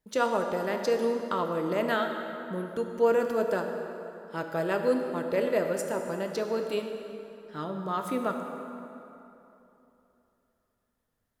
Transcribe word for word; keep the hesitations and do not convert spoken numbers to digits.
ज्या होटॅलाचें रूम आवडले ना म्हूण तूं परत वता, हाका लागून हॉटेल वेवस्थापनाचे वतीन हांव माफी माग